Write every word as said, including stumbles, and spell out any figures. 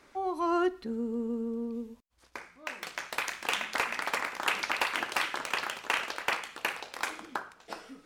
au retour.